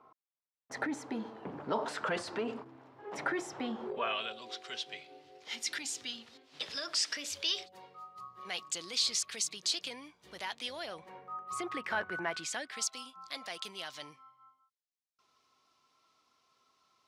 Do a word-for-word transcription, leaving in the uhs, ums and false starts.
It's crispy. Looks crispy. It's crispy. Wow, that looks crispy. It's crispy. It looks crispy. Make delicious crispy chicken without the oil. Simply coat with Maggi So Crispy and bake in the oven.